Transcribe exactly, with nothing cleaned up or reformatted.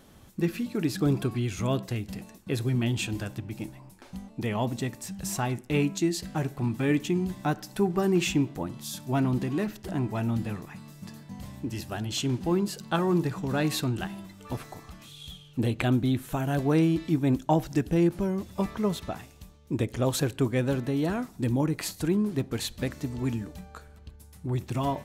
The figure is going to be rotated, as we mentioned at the beginning. The object's side edges are converging at two vanishing points, one on the left and one on the right. These vanishing points are on the horizon line, of course. They can be far away, even off the paper, or close by. The closer together they are, the more extreme the perspective will look. We draw